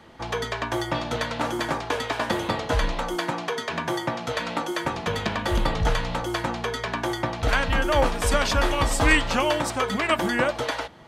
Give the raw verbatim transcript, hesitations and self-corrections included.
And you know the session must reach Jones got winner period.